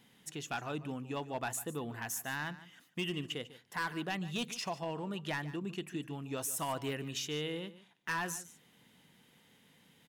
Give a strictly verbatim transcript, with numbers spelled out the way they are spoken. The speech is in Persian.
کشورهای دنیا وابسته به اون هستن، میدونیم که تقریبا یک چهارم گندمی که توی دنیا صادر میشه از